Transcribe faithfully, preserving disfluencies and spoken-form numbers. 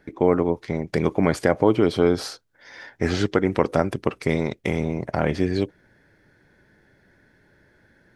psicólogo, que tengo como este apoyo, eso es, eso es súper importante porque eh, a veces eso